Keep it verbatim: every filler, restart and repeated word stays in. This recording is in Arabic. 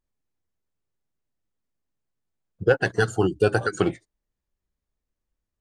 ده تكافل، ده تكافل.